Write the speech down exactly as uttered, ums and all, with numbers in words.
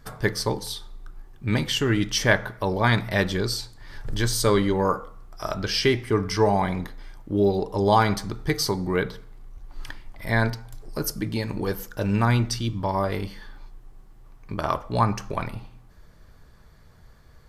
pixels. Make sure you check align edges, just so your uh, the shape you're drawing will align to the pixel grid. And let's begin with a ninety by about one twenty.